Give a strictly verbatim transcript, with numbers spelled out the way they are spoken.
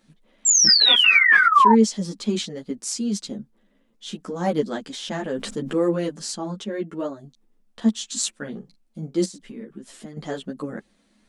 and after the curious hesitation that had seized him, she glided like a shadow to the doorway of the solitary dwelling, touched a spring, and disappeared with phantasmagoric